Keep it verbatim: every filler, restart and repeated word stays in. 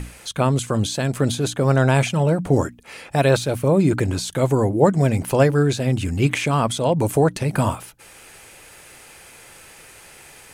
This comes from San Francisco International Airport. At S F O, you can discover award-winning flavors and unique shops all before takeoff.